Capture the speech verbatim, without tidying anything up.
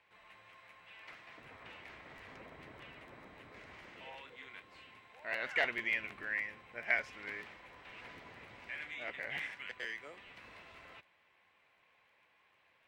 All units. Alright, that's gotta be the end of green. That has to be. Enemy okay. There you go.